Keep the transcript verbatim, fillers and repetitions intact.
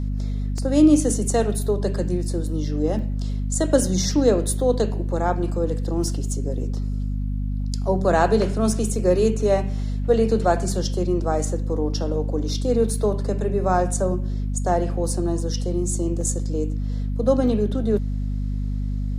V Sloveniji se sicer odstotek kadilcev znižuje, se pa zvišuje odstotek uporabnikov elektronskih cigaret. O uporabi elektronskih cigaret je v letu dva tisoč štiriindvajset poročalo okoli štiri odstotke prebivalcev, starih osemnajst do štiriinsedemdeset let. Podoben je bil tudi